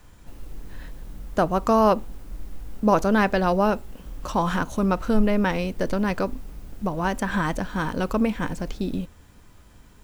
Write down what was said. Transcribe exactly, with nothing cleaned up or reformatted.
แต่ว่าก็บอกเจ้านายไปแล้วว่าขอหาคนมาเพิ่มได้ไหมแต่เจ้านายก็บอกว่าจะหาจะหาแล้วก็ไม่หาสักที